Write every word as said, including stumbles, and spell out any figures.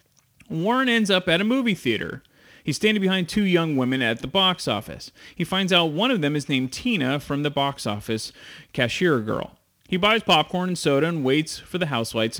Warren ends up at a movie theater. He's standing behind two young women at the box office. He finds out one of them is named Tina from the box office cashier girl. He buys popcorn and soda and waits for the houselights